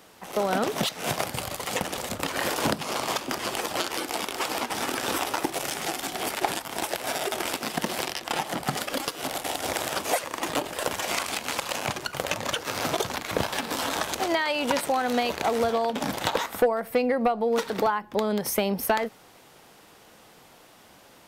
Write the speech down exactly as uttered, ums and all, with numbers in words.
alone. And now you just want to make a little four finger bubble with the black balloon the same size.